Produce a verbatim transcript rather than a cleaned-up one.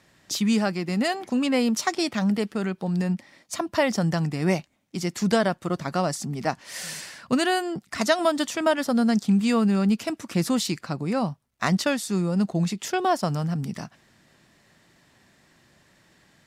지휘하게 되는 국민의힘 차기 당대표를 뽑는 삼팔 전당대회 이제 두 달 앞으로 다가왔습니다. 오늘은 가장 먼저 출마를 선언한 김기현 의원이 캠프 개소식하고요. 안철수 의원은 공식 출마 선언합니다.